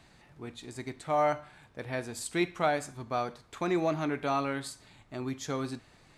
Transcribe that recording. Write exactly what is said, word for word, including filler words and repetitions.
which is a guitar that has a street price of about twenty-one hundred dollars, and we chose it